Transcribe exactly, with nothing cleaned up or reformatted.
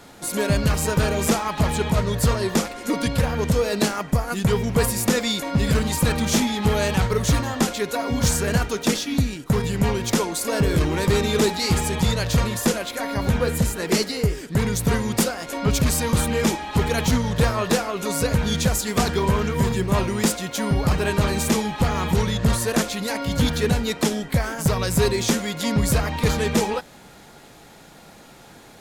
Směrem na severozápad, přepadnu celý vlak. No ty krávo, to je nápad. Nikdo vůbec nic neví, nikdo nic netuší. Moje nabroušená mačeta už se na to těší. Chodím uličkou, sleduju nevinný lidi. Sedí na černých sedačkách a vůbec nic nevědí. Minu strojůce, mlčky se usměju. Pokračuju dál, dál do zadní části vagónu. Vidím haldu jističů, adrenalin stoupá. Volídnu se radši, nějaký dítě na mě kouká. Zaleze, když uvidí můj zákeřnej pohled.